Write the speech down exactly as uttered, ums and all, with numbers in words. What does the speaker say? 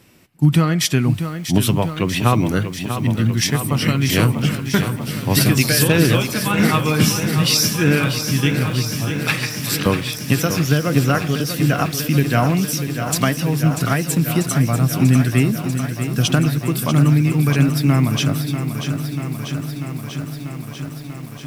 Gute Einstellung. Gute Einstellung. Muss aber auch, glaube ich, haben, ne? Ich in dem Geschäft wahrscheinlich ja. schon. Brauchst ein dickes Fell. Sollte man, aber ist nicht äh, die Regel. Das glaube ich. Jetzt hast du selber gesagt, du hattest viele Ups, viele Downs. zweitausenddreizehn, vierzehn war das um den Dreh. Da standest du kurz vor einer Nominierung bei der Nationalmannschaft.